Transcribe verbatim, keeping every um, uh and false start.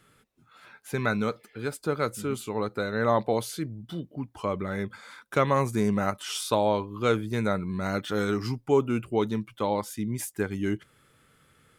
C'est ma note. Restera-t-il mmh. sur le terrain? L'an passé, beaucoup de problèmes. Commence des matchs, sort, revient dans le match, euh, joue pas deux, trois games plus tard, c'est mystérieux.